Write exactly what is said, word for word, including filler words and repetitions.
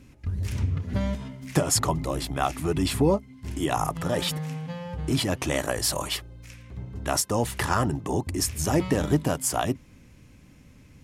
Das kommt euch merkwürdig vor? Ihr habt recht. Ich erkläre es euch. Das Dorf Kranenburg ist seit der Ritterzeit